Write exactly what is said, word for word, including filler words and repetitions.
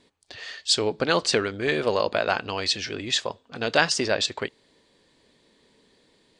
So being able to remove a little bit of that noise is really useful. And Audacity is actually quite